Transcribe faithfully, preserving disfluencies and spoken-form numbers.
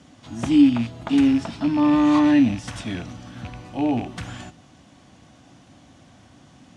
Z is a minus two. Oh,